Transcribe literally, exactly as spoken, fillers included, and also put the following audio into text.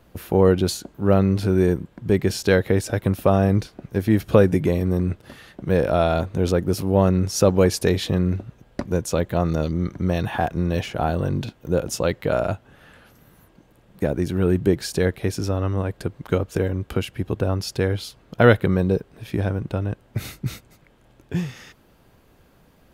before, just run to the biggest staircase I can find. If you've played the game, then uh, there's like this one subway station that's like on the Manhattan-ish island that's like uh, got these really big staircases on them. I like to go up there and push people downstairs. I recommend it if you haven't done it.